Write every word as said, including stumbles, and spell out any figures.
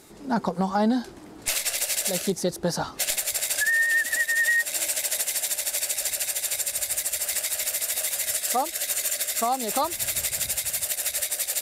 Na, kommt noch eine. Vielleicht geht es jetzt besser. Komm, komm, hier, komm.